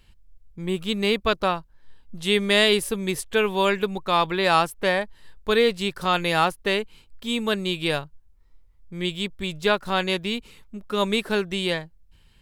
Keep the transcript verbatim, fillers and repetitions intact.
मिगी नेईं पता जे में इस मिस्टर वर्ल्ड मकाबले आस्तै पर्‌हेजी खाने आस्तै की मन्नी गेआ। मिगी पिज्जा खाने दी कमी खलदी ऐ।